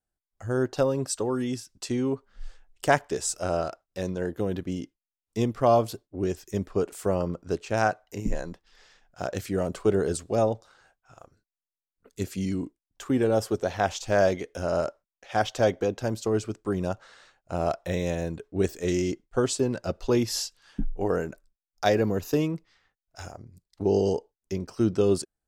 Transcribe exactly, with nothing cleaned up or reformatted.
her telling stories to Cactus, uh, and they're going to be improv with input from the chat. And uh, if you're on Twitter as well, um, if you tweet at us with the hashtag uh, hashtag bedtime stories with Brina, uh, and with a person, a place, or an item or thing, um, we'll include those